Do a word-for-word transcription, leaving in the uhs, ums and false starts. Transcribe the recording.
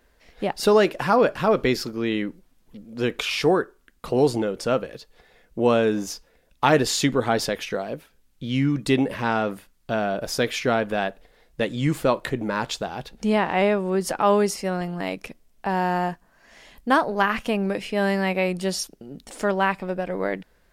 Yeah. So like how it, how it basically, the short Cole's notes of it was, I had a super high sex drive. You didn't have uh, a sex drive that, that you felt could match that. Yeah. I was always feeling like, uh, not lacking, but feeling like I just, for lack of a better word,